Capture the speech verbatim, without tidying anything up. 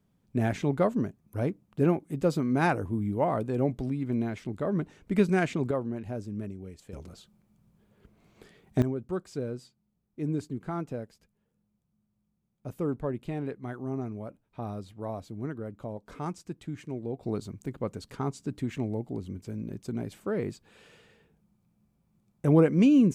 national government, right? They don't. It doesn't matter who you are. They don't believe in national government because national government has in many ways failed us. And what Brooks says, in this new context, a third-party candidate might run on what Haas, Ross, and Winograd call constitutional localism. Think about this, constitutional localism. It's, an, it's a nice phrase. And what it means